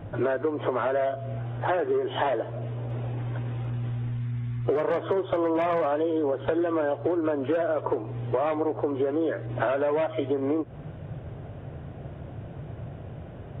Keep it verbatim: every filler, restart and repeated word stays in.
ما دمتم على هذه الحالة. والرسول صلى الله عليه وسلم يقول: من جاءكم وأمركم جميع على واحد منكم